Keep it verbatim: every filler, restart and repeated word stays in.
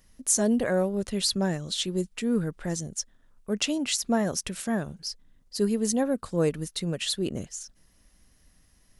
It sunned Earl with her smiles, she withdrew her presence, or changed smiles to frowns, so he was never cloyed with too much sweetness.